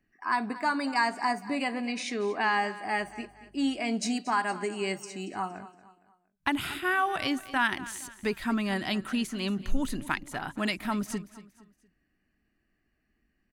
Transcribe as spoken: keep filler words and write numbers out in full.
are becoming as, as big as an issue as, as the E and G part of the E S G are. And how is that becoming an increasingly important factor when it comes to